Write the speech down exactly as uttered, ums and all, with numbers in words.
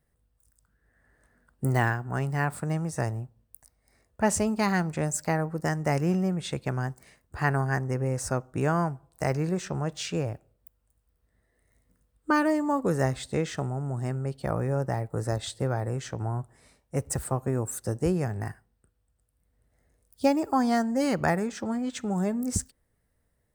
نه، ما این حرف رو نمیزنیم. پس این که همجنسگرا بودن دلیل نمیشه که من پناهنده به حساب بیام. دلیل شما چیه؟ برای ما گذشته شما مهمه که آیا در گذشته برای شما اتفاقی افتاده یا نه. یعنی آینده برای شما هیچ مهم نیست.